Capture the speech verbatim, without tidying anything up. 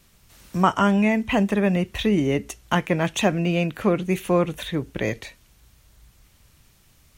Mae angen penderfynu pryd ac yna trefnu ein cwrdd i ffwrdd rhywbryd.